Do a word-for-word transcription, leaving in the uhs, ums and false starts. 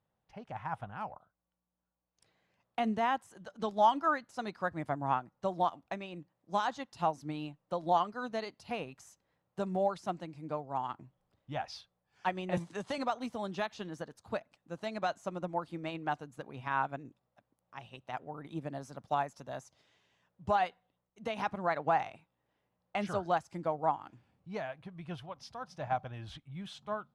take a half an hour. And that's the, the longer it, somebody correct me if I'm wrong, the long, I mean, logic tells me the longer that it takes, the more something can go wrong. Yes. I mean, the, the thing about lethal injection is that it's quick. The thing about some of the more humane methods that we have, and I hate that word even as it applies to this, but they happen right away. And sure. so less can go wrong. Yeah, because what starts to happen is you start